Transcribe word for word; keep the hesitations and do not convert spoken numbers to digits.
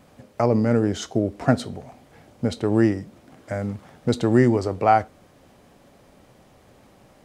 elementary school principal, Mister Reed. And Mister Reed was a black